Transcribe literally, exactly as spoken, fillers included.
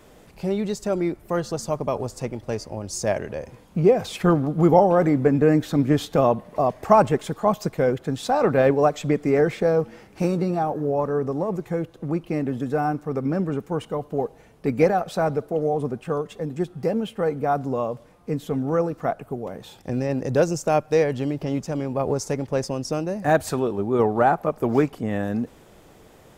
Can you just tell me, first, let's talk about what's taking place on Saturday. Yes, sure. We've already been doing some just uh, uh, projects across the coast, and Saturday we'll actually be at the air show, handing out water. The Love the Coast weekend is designed for the members of First Gulfport to get outside the four walls of the church and to just demonstrate God's love in some really practical ways. And then it doesn't stop there. Jimmy, can you tell me about what's taking place on Sunday? Absolutely. We'll wrap up the weekend